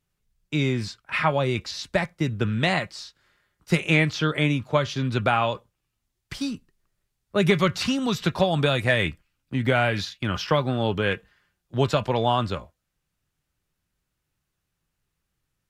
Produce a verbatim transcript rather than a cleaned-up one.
is how I expected the Mets to answer any questions about Pete. Like, if a team was to call and be like, hey, you guys, you know, struggling a little bit, what's up with Alonso?